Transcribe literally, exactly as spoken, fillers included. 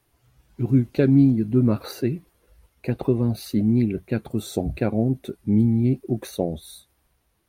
Rue Camille Demarçay, quatre-vingt-six mille quatre cent quarante Migné-Auxances